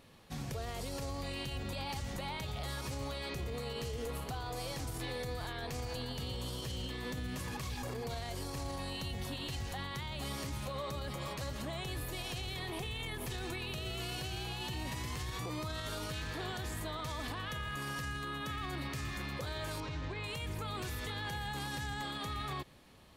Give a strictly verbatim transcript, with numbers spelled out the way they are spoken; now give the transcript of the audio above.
Why do we get back up when we fall into our knees? Why do we keep fighting for a place in history? Why do we push so hard? Why do we breathe from the stone?